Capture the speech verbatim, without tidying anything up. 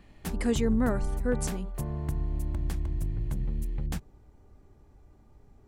because your mirth hurts me.